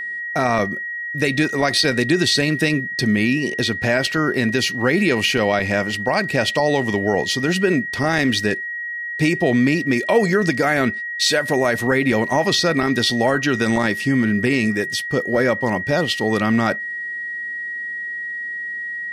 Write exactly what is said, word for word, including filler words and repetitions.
um, they do, like I said, they do the same thing to me as a pastor. And this radio show I have is broadcast all over the world. So there's been times that people meet me. Oh, you're the guy on Set for Life Radio. And all of a sudden I'm this larger than life human being that's put way up on a pedestal that I'm not